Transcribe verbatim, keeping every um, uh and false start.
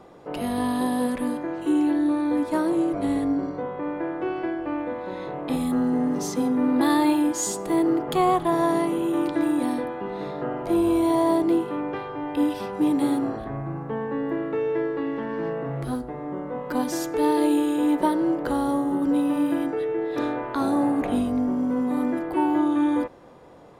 Käärö hiljainen, ensimmäisten keräilijä, pieni ihminen. Pakkaspäivän kauniin auringon kul